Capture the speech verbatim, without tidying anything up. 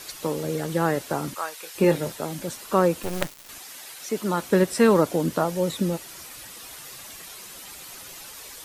tolle ja jaetaan kaikille, kerrotaan tästä kaikille. Sitten mä ajattelin, että seurakuntaa voisi myös